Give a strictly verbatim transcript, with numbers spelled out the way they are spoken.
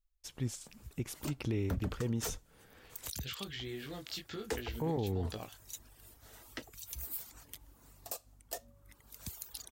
explique les, les prémices. Je crois que j'ai joué un petit peu, mais je veux oh. que tu m'en parles.